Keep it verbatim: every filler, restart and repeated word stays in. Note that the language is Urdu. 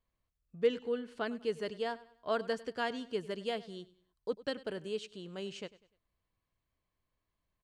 بالکل فن کے ذریعہ اور دستکاری کے ذریعہ ہی اتر پردیش کی معیشت